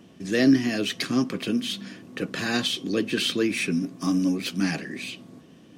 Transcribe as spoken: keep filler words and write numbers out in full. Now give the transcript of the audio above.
then has competence to pass legislation on those matters.